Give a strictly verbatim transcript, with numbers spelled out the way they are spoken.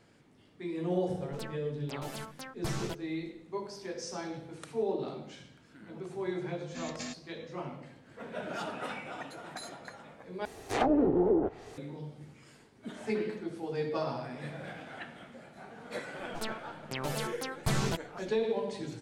being an author at the Gale du Lac is that the books get signed before lunch and before you've had a chance to get drunk. People think before they buy. I don't want you to